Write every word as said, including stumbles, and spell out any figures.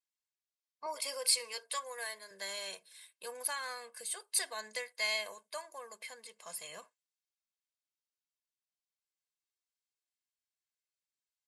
어 제가 지금 여쭤보려 했는데 영상 그 쇼츠 만들 때 어떤 걸로 편집하세요?